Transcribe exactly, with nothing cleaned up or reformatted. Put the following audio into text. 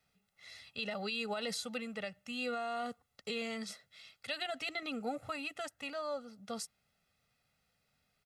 Y la Wii igual es súper interactiva. Eh, creo que no tiene ningún jueguito estilo dos